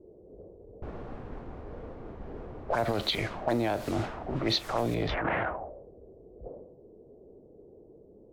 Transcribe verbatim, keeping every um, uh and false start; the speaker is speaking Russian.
Короче, понятно, бесполезно.